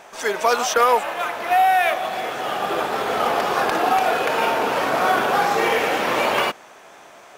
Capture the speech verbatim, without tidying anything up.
Filho, faz o chão.